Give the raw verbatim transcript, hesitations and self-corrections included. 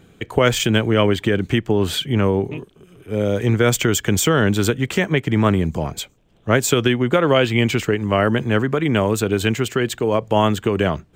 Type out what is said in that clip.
A question that we always get in people's, you know, uh, investors' concerns is that you can't make any money in bonds, right? So the, we've got a rising interest rate environment, and everybody knows that as interest rates go up, bonds go down.